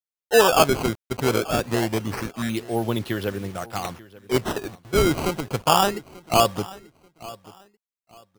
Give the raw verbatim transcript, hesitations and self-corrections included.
or obviously go to uh, Gary W C E or winning cures everything dot com. It's very simple to find, uh, but